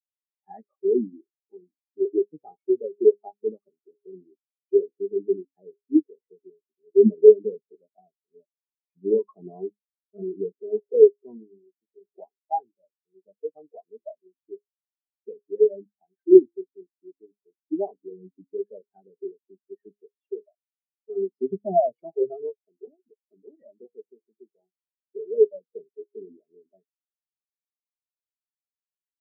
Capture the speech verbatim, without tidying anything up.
还可以，嗯，我我不想说的这个话说的很绝对，对，其实这里还有基础设定，我觉得每个人都有资格当老师，只不过可能，嗯，有些人会更就是广泛的，从一个非常广的角度去给别人传输一些信息，并且希望别人去接受他的这个信息是准确的。嗯，其实现在生活当中很多很多人都会做出这种所谓的种族性的言论，但是